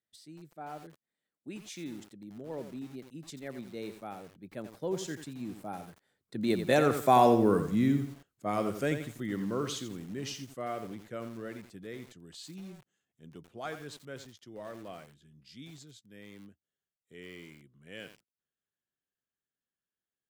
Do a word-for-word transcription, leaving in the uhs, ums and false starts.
See, Father, we choose to be more obedient each and every day, Father, to become closer to you, Father, to be a better follower of you. Father, thank you for your mercy. We miss you, Father. We come ready today to receive and to apply this message to our lives. In Jesus' name, amen.